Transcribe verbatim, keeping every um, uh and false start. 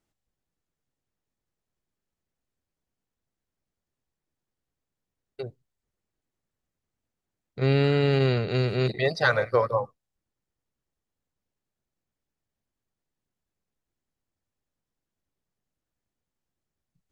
嗯嗯嗯嗯，勉强能沟通。